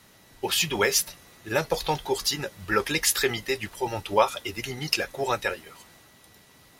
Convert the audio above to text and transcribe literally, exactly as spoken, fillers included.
Au sud-ouest, l'importante courtine bloque l'extrémité du promontoire et délimite la cour intérieure.